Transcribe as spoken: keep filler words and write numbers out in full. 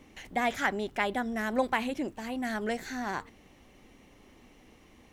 ได้ค่ะมีไกด์ดำน้ำลงไปให้ถึงใต้น้ำเลยค่ะ